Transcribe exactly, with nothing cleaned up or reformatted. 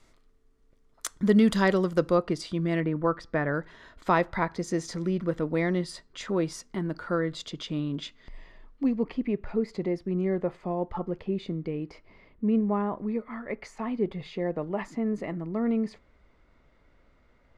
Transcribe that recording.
The new title of the book is Humanity Works Better, Five Practices to Lead with Awareness, Choice, and the Courage to Change. We will keep you posted as we near the fall publication date. Meanwhile, we are excited to share the lessons and the learnings